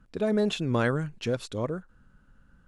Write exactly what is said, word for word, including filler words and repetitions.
Did I mention Myra, Jeff's daughter?